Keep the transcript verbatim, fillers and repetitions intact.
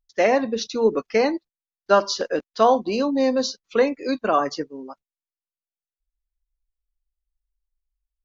stedebestjoer bekend dat se it tal dielnimmers flink útwreidzje wolle.